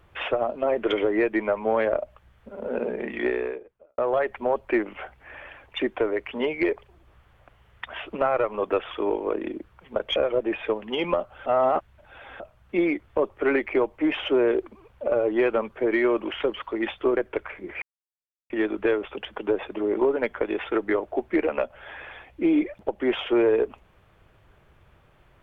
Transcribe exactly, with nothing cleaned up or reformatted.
sa Najdraža jedina moja je light motiv čitave knjige. Naravno da su ovaj, znači radi se o njima, a i otprilike opisuje a, jedan period u srpskoj istoriji, hiljadu devetsto četrdeset druge. godine kad je Srbija okupirana, i opisuje